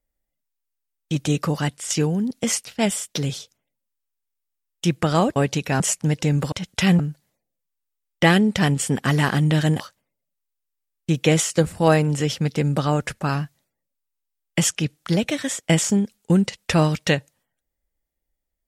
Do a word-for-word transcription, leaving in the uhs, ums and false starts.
Die Dekoration ist festlich. Die Brautbräutigam ist mit dem Braut tanzen. Dann tanzen alle anderen auch. Die Gäste freuen sich mit dem Brautpaar. Es gibt leckeres Essen und Torte.